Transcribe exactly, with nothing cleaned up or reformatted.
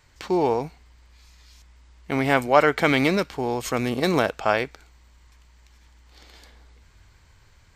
pool, and we have water coming in the pool from the inlet pipe.